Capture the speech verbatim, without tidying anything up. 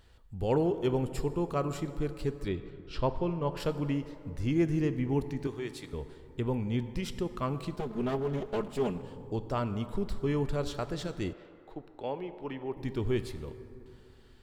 বড় এবং ছোট কারুশিল্পের ক্ষেত্রে সফল নকশাগুলি ধীরে ধীরে বিবর্তিত হয়েছিল এবং নির্দিষ্ট কাঙ্ক্ষিত গুণাবলী অর্জন ও তা নিখুঁত হয়ে ওঠার সাথে সাথে খুব কমই পরিবর্তিত হয়েছিল।